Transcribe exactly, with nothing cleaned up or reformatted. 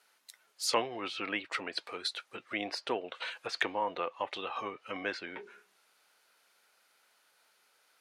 Song was relieved from his post but reinstalled as commander after the Ho-Umezu.